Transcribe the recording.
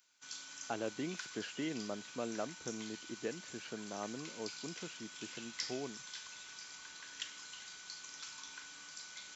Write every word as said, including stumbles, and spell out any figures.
Allerdings bestehen manchmal Lampen mit identischem Namen aus unterschiedlichem Ton.